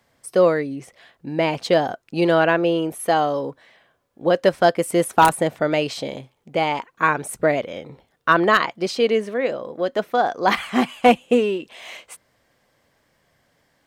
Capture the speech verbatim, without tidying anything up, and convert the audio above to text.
stories match up. You know what I mean? So what the fuck is this false information that I'm spreading? I'm not. This shit is real. What the fuck? Like,